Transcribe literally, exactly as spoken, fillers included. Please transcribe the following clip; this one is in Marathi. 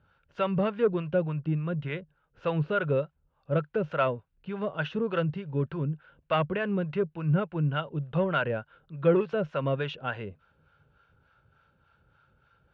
संभाव्य गुंतागुंतींमध्ये संसर्ग, रक्तस्राव किंवा अश्रुग्रंथी गोठून पापण्यांमध्ये पुन्हा पुन्हा उद्भवणाऱ्या गळूचा समावेश आहे.